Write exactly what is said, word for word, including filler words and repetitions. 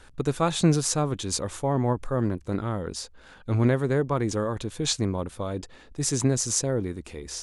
But the fashions of savages are far more permanent than ours, and whenever their bodies are artificially modified, this is necessarily the case.